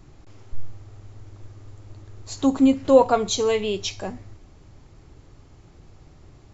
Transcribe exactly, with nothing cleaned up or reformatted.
стукнет током человечка